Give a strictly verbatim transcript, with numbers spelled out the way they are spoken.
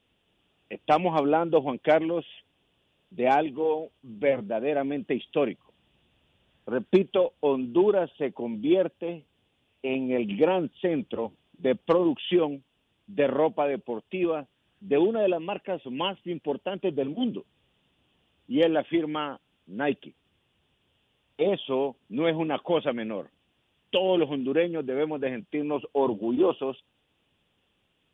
Estamos hablando, Juan Carlos, de algo verdaderamente histórico. Repito, Honduras se convierte en el gran centro de producción de ropa deportiva de una de las marcas más importantes del mundo, y es la firma Nike. Eso no es una cosa menor. Todos los hondureños debemos de sentirnos orgullosos